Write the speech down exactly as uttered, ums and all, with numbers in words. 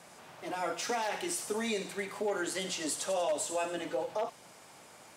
And our track is three and three quarters inches tall, so I'm going to go up